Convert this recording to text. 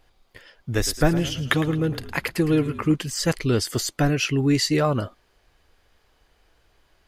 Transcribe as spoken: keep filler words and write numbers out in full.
The Spanish government actively recruited settlers for Spanish Louisiana.